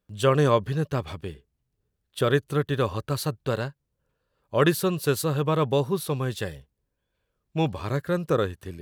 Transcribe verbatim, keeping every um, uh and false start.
ଜଣେ ଅଭିନେତା ଭାବେ, ଚରିତ୍ରଟିର ହତାଶା ଦ୍ୱାରା ଅଡିସନ୍ ଶେଷ ହେବାର ବହୁ ସମୟ ଯାଏଁ ମୁଁ ଭାରାକ୍ରାନ୍ତ ରହିଥିଲି।